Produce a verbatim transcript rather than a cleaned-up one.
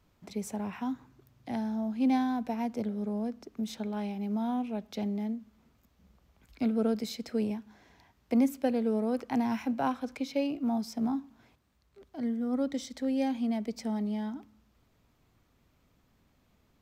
أدري صراحة. آه وهنا بعد الورود ما شاء الله يعني مرة تجنن الورود الشتوية. بالنسبة للورود أنا أحب أخذ كل شيء موسمه. الورود الشتوية هنا بيتونيا،